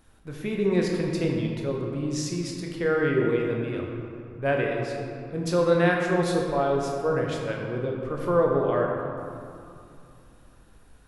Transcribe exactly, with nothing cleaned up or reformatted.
The feeding is continued till the bees cease to carry away the meal, that is, until the natural supplies furnish them with a preferable article.